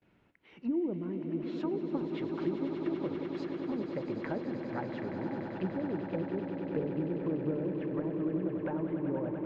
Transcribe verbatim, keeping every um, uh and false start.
You remind me so much of Cleveland Tours. My second cousin, I swear, is always begging, begging for words rattling about in your